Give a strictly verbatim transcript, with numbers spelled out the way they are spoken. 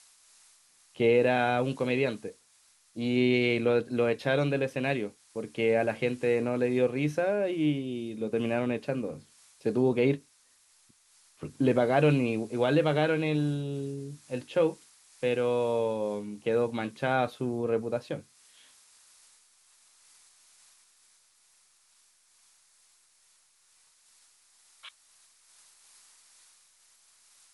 que era un comediante. Y lo, lo echaron del escenario porque a la gente no le dio risa y lo terminaron echando. Se tuvo que ir. Le pagaron, i- igual le pagaron el, el show, pero quedó manchada su reputación.